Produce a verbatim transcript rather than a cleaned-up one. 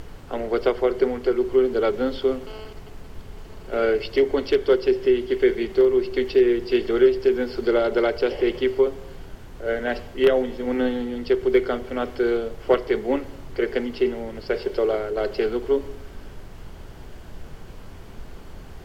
Am învățat foarte multe lucruri de la dânsul. Știu conceptul acestei echipe viitorul, știu ce ce își dorește dânsul de la, de la această echipă. Ia un, un început de campionat foarte bun. Cred că nici ei nu, nu se așteptau la, la acest lucru.